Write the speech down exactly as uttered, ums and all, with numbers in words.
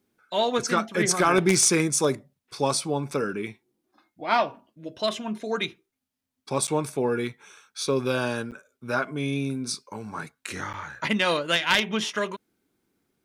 All within three hundred. It's got to be Saints like plus one thirty. Wow. Well, plus one forty. Plus one forty. So then that means, oh my God. I know. Like I was struggling.